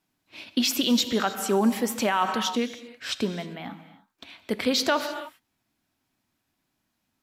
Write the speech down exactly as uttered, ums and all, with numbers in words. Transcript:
ist sie Inspiration fürs Theaterstück Stimmen mehr. Der Christoph